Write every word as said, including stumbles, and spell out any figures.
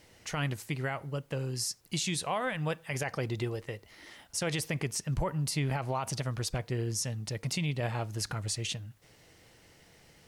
trying to figure out what those issues are and what exactly to do with it. So I just think it's important to have lots of different perspectives and to continue to have this conversation.